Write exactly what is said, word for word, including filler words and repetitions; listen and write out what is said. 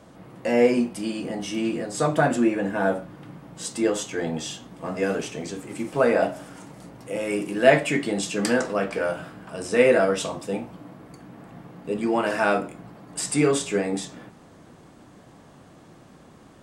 A, D, and G, and sometimes we even have steel strings on the other strings. If, if you play a, a electric instrument like a, a zeta or something, then you want to have steel strings.